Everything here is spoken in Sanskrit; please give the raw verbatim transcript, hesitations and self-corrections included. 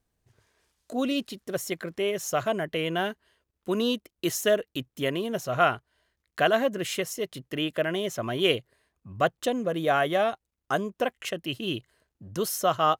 कूलीचित्रस्य कृते सहनटेन पुनीत् इस्सर् इत्यनेन सह कलहदृश्यस्य चित्रीकरणे समये बच्चन् वर्याय अन्त्रक्षतिः दुस्सहा